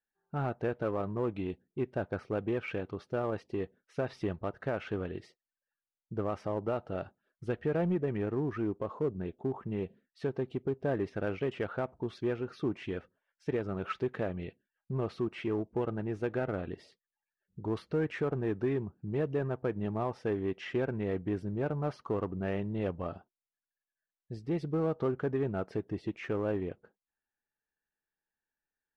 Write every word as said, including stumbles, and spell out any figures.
А от этого ноги, и так ослабевшие от усталости, совсем подкашивались. Два солдата за пирамидами ружей у походной кухни все-таки пытались разжечь охапку свежих сучьев, срезанных штыками, но сучья упорно не загорались. Густой черный дым медленно поднимался в вечернее безмерно скорбное небо. Здесь было только двенадцать тысяч человек.